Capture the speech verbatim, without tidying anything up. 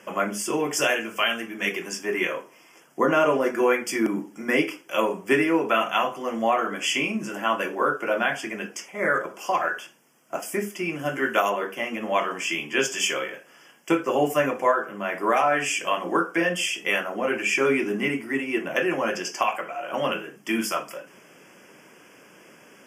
I'm so excited to finally be making this video. We're not only going to make a video about alkaline water machines and how they work, but I'm actually going to tear apart a fifteen hundred dollar Kangen water machine just to show you. Took the whole thing apart in my garage on a workbench, and I wanted to show you the nitty-gritty, and I didn't want to just talk about it. I wanted to do something.